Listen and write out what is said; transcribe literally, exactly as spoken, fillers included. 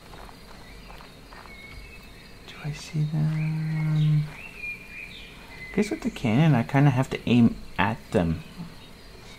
Do I see them? I guess with the cannon, I kind of have to aim at them.